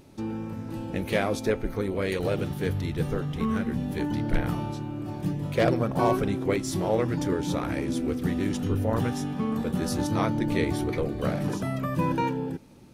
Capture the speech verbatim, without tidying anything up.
and cows typically weigh eleven fifty to thirteen fifty pounds. Cattlemen often equate smaller mature size with reduced performance, but this is not the case with old bracks.